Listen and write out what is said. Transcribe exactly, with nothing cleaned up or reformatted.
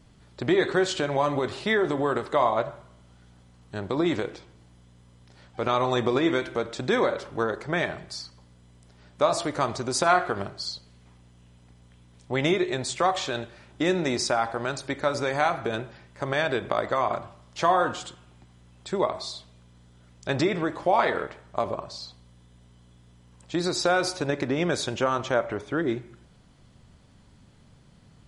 To be a Christian, one would hear the Word of God and believe it. But not only believe it, but to do it where it commands. Thus we come to the sacraments. We need instruction in these sacraments because they have been commanded by God, charged to us, indeed required of us. Jesus says to Nicodemus in John chapter three,